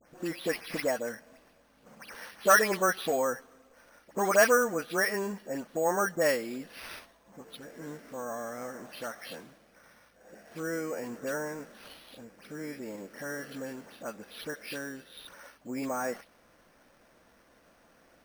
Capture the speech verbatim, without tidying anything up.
these six together. Starting in verse four, for whatever was written in former days was written for our instruction, through endurance and through the encouragement of the Scriptures, we might